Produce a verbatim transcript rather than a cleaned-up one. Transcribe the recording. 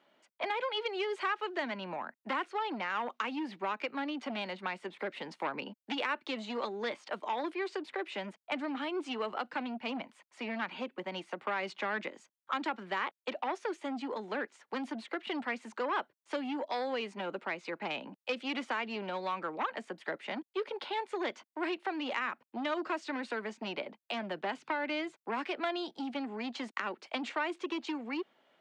And I don't even use half of them anymore. That's why now I use Rocket Money to manage my subscriptions for me. The app gives you a list of all of your subscriptions and reminds you of upcoming payments, so you're not hit with any surprise charges. On top of that, it also sends you alerts when subscription prices go up, so you always know the price you're paying. If you decide you no longer want a subscription, you can cancel it right from the app. No customer service needed. And the best part is, Rocket Money even reaches out and tries to get you re-